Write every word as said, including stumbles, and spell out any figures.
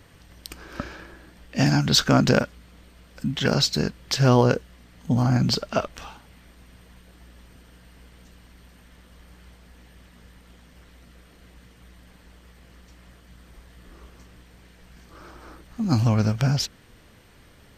And I'm just going to adjust it till it lines up. I'm going to lower the opacity.